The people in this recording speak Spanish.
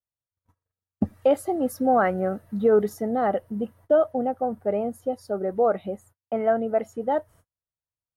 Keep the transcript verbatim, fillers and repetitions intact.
Ese mismo año Yourcenar dictó una conferencia sobre Borges en la universidad.